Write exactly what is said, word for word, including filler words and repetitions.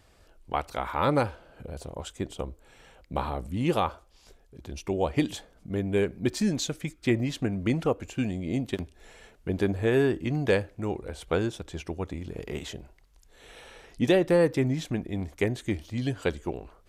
Vajrayana, altså også kendt som Mahavira, den store helt. Men øh, med tiden så fik jainismen mindre betydning i Indien, men den havde inden da nået at sprede sig til store dele af Asien. I dag der er jainismen en ganske lille religion.